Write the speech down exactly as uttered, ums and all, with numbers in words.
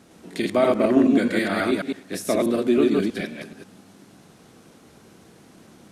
che barba lunga che hai, è stato davvero divertente.